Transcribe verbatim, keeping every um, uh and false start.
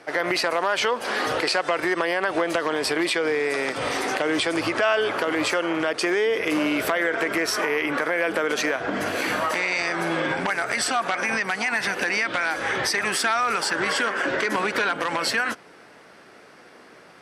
Acá en Villa Ramallo, que ya a partir de mañana cuenta con el servicio de cablevisión digital, cablevisión H D y FiberTech, que es eh, internet de alta velocidad. Eh, bueno, eso a partir de mañana ya estaría para ser usado los servicios que hemos visto en la promoción.